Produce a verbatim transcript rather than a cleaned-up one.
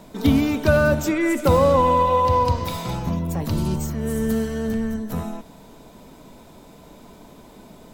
一个举动，再一次